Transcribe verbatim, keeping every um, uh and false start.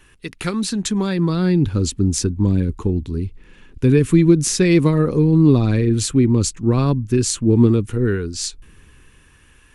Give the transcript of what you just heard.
"It comes into my mind, husband," said Maya coldly, "that if we would save our own lives, we must rob this woman of hers."